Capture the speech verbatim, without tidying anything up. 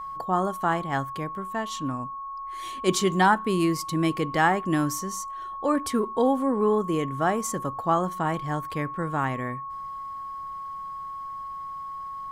qualified healthcare professional. It should not be used to make a diagnosis or to overrule the advice of a qualified healthcare provider.